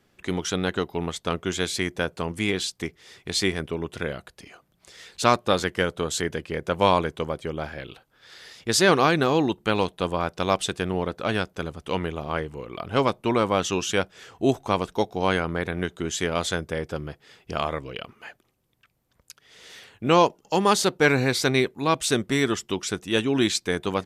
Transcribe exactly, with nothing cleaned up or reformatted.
Tutkimuksen näkökulmasta on kyse siitä, että on viesti ja siihen tullut reaktio. Saattaa se kertoa siitäkin, että vaalit ovat jo lähellä. Ja se on aina ollut pelottavaa, että lapset ja nuoret ajattelevat omilla aivoillaan. He ovat tulevaisuus ja uhkaavat koko ajan meidän nykyisiä asenteitamme ja arvojamme. No, omassa perheessäni lapsen piirustukset ja julisteet ovat